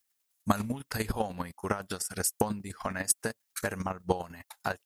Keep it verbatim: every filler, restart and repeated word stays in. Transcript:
Malmultaj homoj kuraĝas respondi honeste per malbone al